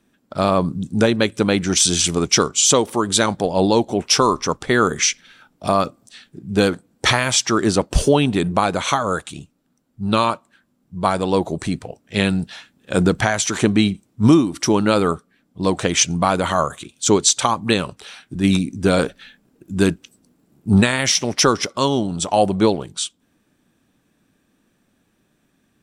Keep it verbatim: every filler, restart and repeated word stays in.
Um, they make the major decisions for the church. So, for example, a local church or parish, uh, the pastor is appointed by the hierarchy, not by the local people. And uh, the pastor can be moved to another location by the hierarchy. So it's top down. The, the, the national church owns all the buildings.